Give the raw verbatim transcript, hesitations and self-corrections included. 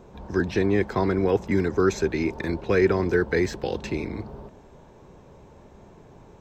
Virginia Commonwealth University and played on their baseball team.